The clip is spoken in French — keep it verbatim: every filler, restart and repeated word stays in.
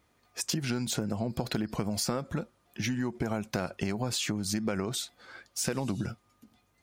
Steve Johnson remporte l'épreuve en simple, Julio Peralta et Horacio Zeballos celle en double.